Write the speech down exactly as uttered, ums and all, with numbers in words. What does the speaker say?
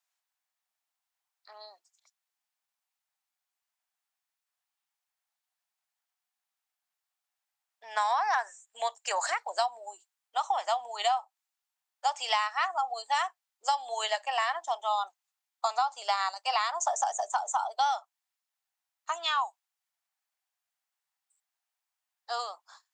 À. Nó là một kiểu khác của rau mùi. Nó không phải rau mùi đâu. Rau thì là khác, rau mùi khác. Rau mùi là cái lá nó tròn tròn. Còn rau thì là là cái lá nó sợi sợi sợi sợi sợi cơ. Khác nhau. Ừ.